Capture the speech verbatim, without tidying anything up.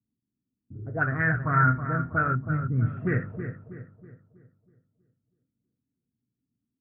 I gotta ask why them fellas think they shit.